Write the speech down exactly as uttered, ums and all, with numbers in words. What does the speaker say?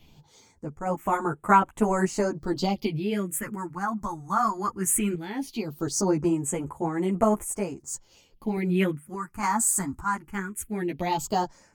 The ProFarmer Crop Tour showed projected yields that were well below what was seen last year for soybeans and corn in both states. Corn yield forecasts and pod counts for Nebraska